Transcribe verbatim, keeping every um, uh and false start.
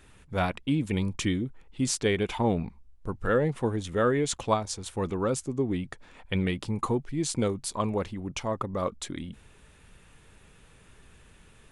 That evening, too, he stayed at home, preparing for his various classes for the rest of the week and making copious notes on what he would talk about to eat.